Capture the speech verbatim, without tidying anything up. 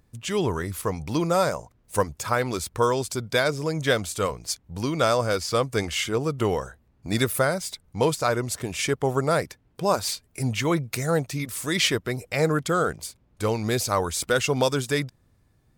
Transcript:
Jewelry from Blue Nile. From timeless pearls to dazzling gemstones, Blue Nile has something she'll adore. Need it fast? Most items can ship overnight. Plus, enjoy guaranteed free shipping and returns. Don't miss our special Mother's Day